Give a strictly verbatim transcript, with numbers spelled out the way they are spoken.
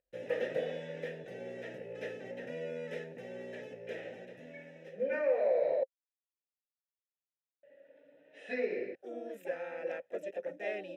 No! Sì! Usa l'apposito container.